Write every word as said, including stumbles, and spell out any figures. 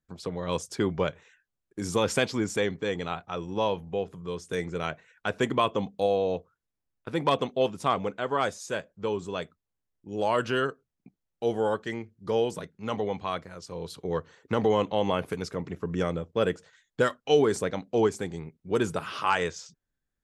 from somewhere else too, but it's essentially the same thing. And I, I love both of those things. And I, I think about them all. I think about them all the time. Whenever I set those like larger overarching goals, like number one podcast host or number one online fitness company for Beyond Athletics, they're always like, I'm always thinking, what is the highest